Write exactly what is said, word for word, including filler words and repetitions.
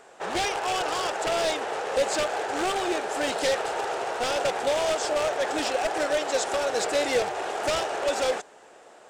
Right on half-time, it's a brilliant free kick, and applause from Art McLeish and every Rangers fan in the stadium. That was out.